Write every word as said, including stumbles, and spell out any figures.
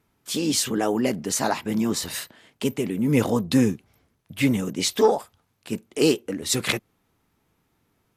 Ti sous la houlette de Salah Ben Youssef, qui était le numéro deux du Néo-Destour, qui est le secrétaire